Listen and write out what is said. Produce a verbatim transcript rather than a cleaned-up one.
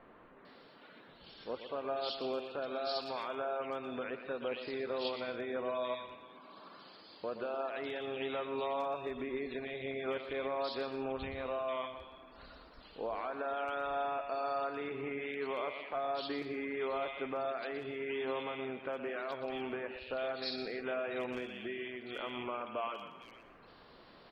والصلاة والسلام على من بعث بشيرا ونذيرا وداعيا إلى الله بإذنه وسراجا منيرا وعلى آله وأصحابه وأتباعه ومن تبعهم بإحسان إلى يوم الدين. أما بعد،